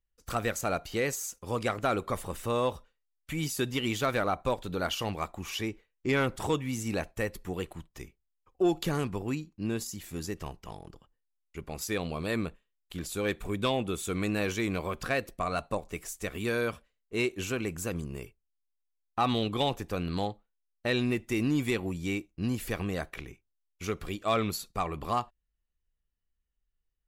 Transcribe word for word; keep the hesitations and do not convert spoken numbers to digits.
traversa la pièce, regarda le coffre-fort, puis se dirigea vers la porte de la chambre à coucher et introduisit la tête pour écouter. Aucun bruit ne s'y faisait entendre. Je pensai en moi-même qu'il serait prudent de se ménager une retraite par la porte extérieure, et je l'examinai. À mon grand étonnement, elle n'était ni verrouillée ni fermée à clé. Je pris Holmes par le bras